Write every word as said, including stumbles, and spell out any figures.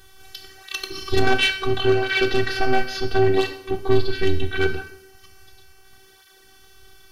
Les matchs contre Châteauneuf-Saint-Max sont annulés pour cause de faillite du club.